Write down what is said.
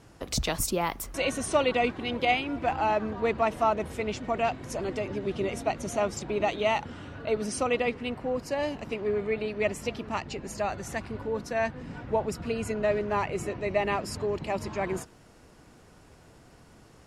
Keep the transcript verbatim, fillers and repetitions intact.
just yet. It's a solid opening game, but um, we're by far the finished product, and I don't think we can expect ourselves to be that yet. It was a solid opening quarter. I think we were really we had a sticky patch at the start of the second quarter. What was pleasing though in that is that they then outscored Celtic Dragons.